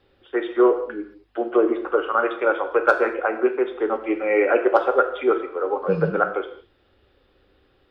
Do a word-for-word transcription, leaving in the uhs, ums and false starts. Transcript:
Entonces yo, mi punto de vista personal es que las ofertas hay, hay veces que no tiene, hay que pasarlas sí o sí, pero bueno, depende de las personas.